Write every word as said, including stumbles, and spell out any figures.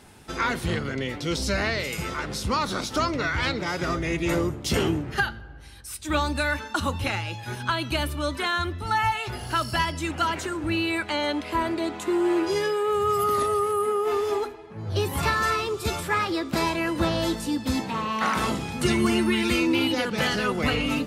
I feel the need to say, I'm smarter, stronger, and I don't need you too. Huh. Stronger? Okay. I guess we'll downplay how bad you got your rear end handed to you. It's time to try a better way to be bad. Do we really need a better way?